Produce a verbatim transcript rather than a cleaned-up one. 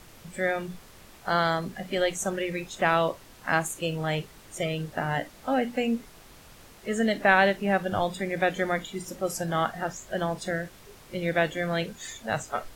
room. Um, I feel like somebody reached out asking, like, saying that, oh, I think, isn't it bad if you have an altar in your bedroom? Aren't you supposed to not have an altar in your bedroom? Like, that's not